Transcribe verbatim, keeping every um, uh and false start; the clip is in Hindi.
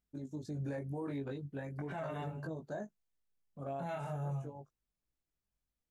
बिल्कुल सिर्फ ब्लैक बोर्ड ही भाई, ब्लैक बोर्ड काले रंग का हाँ होता है और आप हाँ हाँ हाँ। चौक